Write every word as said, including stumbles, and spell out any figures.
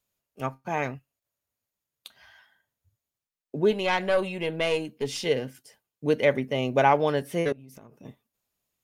Okay. Whitney, I know you done made the shift with everything, but I wanna tell you something.